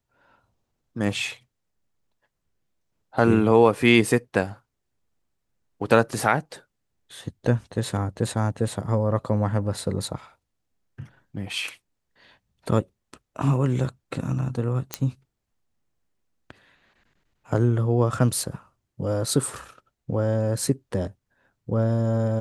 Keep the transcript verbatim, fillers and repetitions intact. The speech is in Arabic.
ماشي. هل ايه؟ هو فيه ستة وثلاث تسعات؟ ستة تسعة تسعة تسعة، هو رقم واحد بس اللي صح. ماشي. طيب، هقول لك انا دلوقتي. هل هو خمسة وصفر وستة و